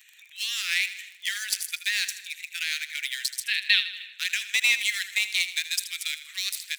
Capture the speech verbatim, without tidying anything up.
why yours is the best and you think that I ought to go to yours instead. Now, I know many of you are thinking that this was a CrossFit